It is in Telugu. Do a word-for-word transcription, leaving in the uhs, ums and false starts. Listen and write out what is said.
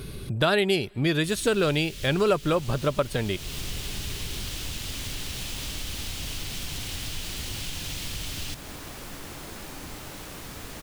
దానిని మీ రిజిస్టర్లోని ఎన్వలప్లో భద్రపరచండి.